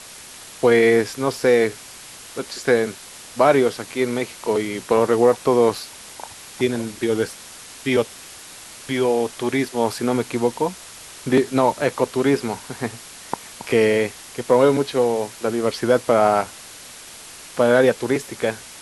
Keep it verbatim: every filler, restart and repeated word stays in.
Pues no sé, existen varios aquí en México y por lo regular todos tienen biodes- bio- bioturismo, si no me equivoco. Di- no, ecoturismo, que, que promueve mucho la diversidad para, para el área turística.